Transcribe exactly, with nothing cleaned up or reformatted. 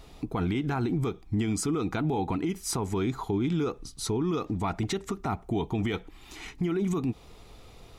quản lý đa lĩnh vực nhưng số lượng cán bộ còn ít so với khối lượng, số lượng và tính chất phức tạp của công việc. Nhiều lĩnh vực